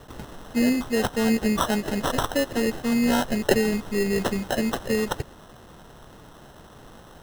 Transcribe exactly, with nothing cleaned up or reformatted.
He was born in San Francisco, California, and currently lives in Penn State.